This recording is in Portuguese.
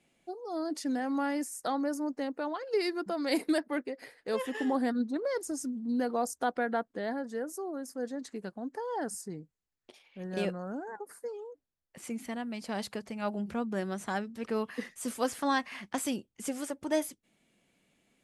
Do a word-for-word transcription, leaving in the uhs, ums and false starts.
Emocionante, né? Mas ao mesmo tempo é um alívio também, né? Porque eu fico morrendo de medo se esse negócio tá perto da terra. Jesus, falei, gente, o que que acontece? Ele Eu, não é o fim. sinceramente, eu acho que eu tenho algum problema, sabe? Porque eu, se fosse falar, assim, se você pudesse